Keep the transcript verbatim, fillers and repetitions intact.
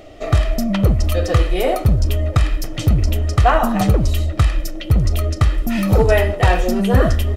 جاتگی و آخریش خوبه درجا بزن